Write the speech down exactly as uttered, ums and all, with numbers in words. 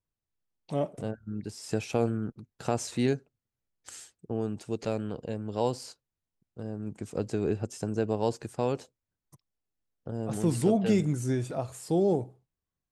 Ja, Ähm, das ist ja schon krass viel und wurde dann ähm, raus, ähm, gef- also hat sich dann selber rausgefoult. ach Ähm, so, und ich glaube, so der, gegen sich. Ach so.